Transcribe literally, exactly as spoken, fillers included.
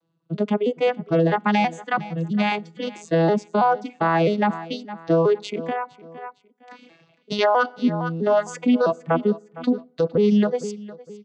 Tutto capite? Quello della palestra, di Netflix, Spotify, l'affitto, eccetera. Io, io lo scrivo proprio tutto quello che